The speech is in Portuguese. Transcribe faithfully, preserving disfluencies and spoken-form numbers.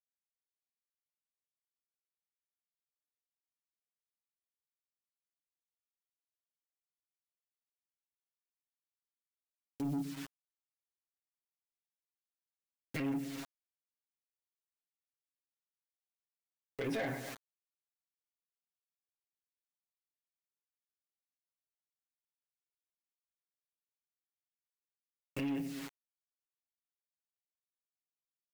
Pois é. Hum.